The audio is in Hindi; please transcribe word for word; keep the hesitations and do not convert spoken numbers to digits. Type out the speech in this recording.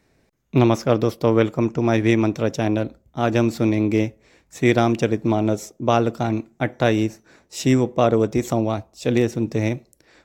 नमस्कार दोस्तों, welcome to my we Mantra channel. आज हम सुनेंगे श्री रामचरितमानस बालकांड अट्ठाईस शिव पार्वती संवाद। चलिए सुनते हैं।